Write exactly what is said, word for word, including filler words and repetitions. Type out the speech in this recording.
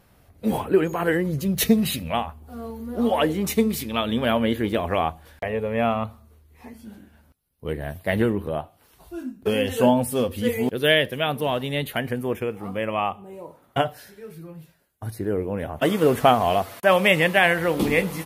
哇，六零八的人已经清醒了。呃，我们哇，已经清醒了。林婉瑶没睡觉是吧？感觉怎么样？开心。魏晨，感觉如何？困。对，双色皮肤。刘嘴怎么样？做好今天全程坐车的准备了吧？没有。啊，骑六十公里。啊，骑六十公里啊！把衣服都穿好了。在我面前站的是五年级。